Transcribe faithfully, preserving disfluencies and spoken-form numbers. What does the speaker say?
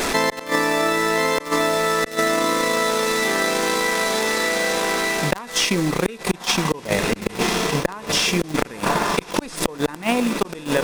Dacci un re che ci governi, dacci un re. E questo l'anelito del